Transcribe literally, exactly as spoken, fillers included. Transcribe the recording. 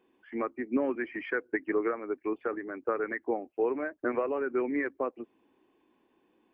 aproximativ nouăzeci și șapte kilograme de produse alimentare neconforme, în valoare de o mie patru sute